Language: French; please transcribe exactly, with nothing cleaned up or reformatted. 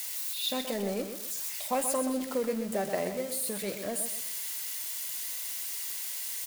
Chaque année, trois cent mille colonies d'abeilles seraient inscrites.